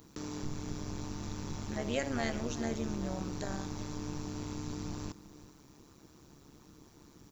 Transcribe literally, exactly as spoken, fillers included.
наверное нужно ремнем, да.